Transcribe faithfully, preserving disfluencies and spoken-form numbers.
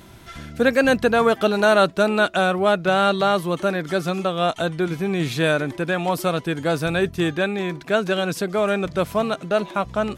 فرقن انت داوي قلنا تن اروادا لاز وطن اتقاسن دغا الدولتين الجار انت دي موسرة اتقاسن ايتي داني اتقاس دغا نسقور ان الدفن دال حقا